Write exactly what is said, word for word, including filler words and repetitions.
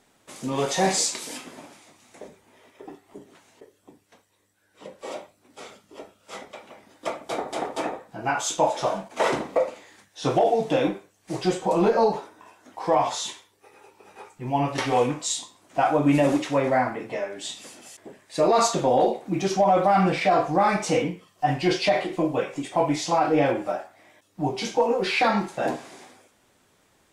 Another test. And that's spot on. So what we'll do, we'll just put a little cross in one of the joints, that way we know which way round it goes. So last of all, we just want to ram the shelf right in and just check it for width. It's probably slightly over. We'll just put a little chamfer